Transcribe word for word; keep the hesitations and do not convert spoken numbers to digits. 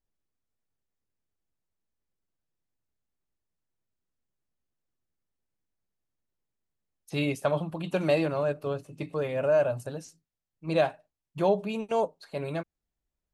Sí, estamos un poquito en medio, ¿no? De todo este tipo de guerra de aranceles. Mira, yo opino genuinamente.